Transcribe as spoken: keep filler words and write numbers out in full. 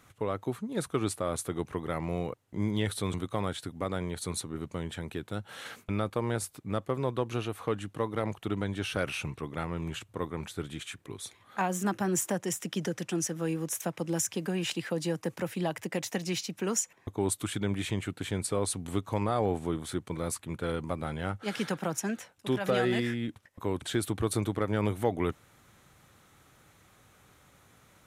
Polaków nie skorzystała z tego programu, nie chcąc wykonać tych badań, nie chcąc sobie wypełnić ankiety. Natomiast na pewno dobrze, że wchodzi program, który będzie szerszym programem niż program czterdzieści plus. A zna pan statystyki dotyczące województwa podlaskiego, jeśli chodzi o tę profilaktykę czterdzieści plus? Około sto siedemdziesiąt tysięcy osób wykonało w województwie podlaskim te badania. Jaki to procent uprawnionych? Tutaj około trzydzieści procent uprawnionych w ogóle.